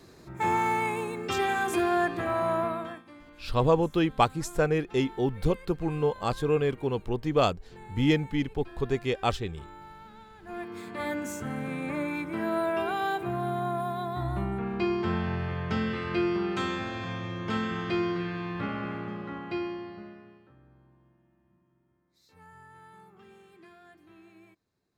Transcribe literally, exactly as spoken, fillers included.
স্বভাবতই পাকিস্তানের এই ঔদ্ধত্যপূর্ণ আচরণের কোনো প্রতিবাদ বিএনপির পক্ষ থেকে আসেনি।